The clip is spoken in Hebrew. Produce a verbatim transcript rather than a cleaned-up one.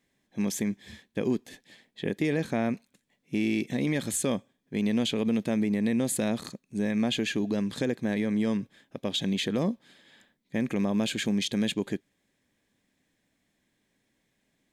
הם עושים טעות. שאלתי אליך היא, האם יחסו ועניינו של רבנו תם בענייני נוסח, זה משהו שהוא גם חלק מהיום יום הפרשני שלו, כן? כלומר משהו שהוא משתמש בו כ...